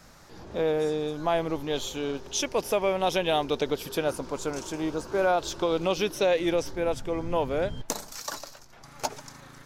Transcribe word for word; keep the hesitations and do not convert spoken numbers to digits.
Mają również trzy podstawowe narzędzia nam do tego ćwiczenia są potrzebne, czyli rozpieracz, nożyce i rozpieracz kolumnowy.